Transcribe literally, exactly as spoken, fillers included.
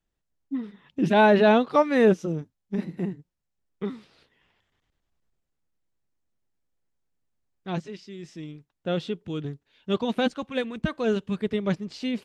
Já, já é um começo. Assisti, sim. Até o Shippuden. Eu confesso que eu pulei muita coisa, porque tem bastante